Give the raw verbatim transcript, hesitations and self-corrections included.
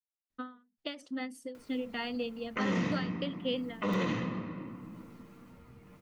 हाँ, test match से उसने रिटायर ले लिया पर अभी तो आईपीएल खेल रहा है।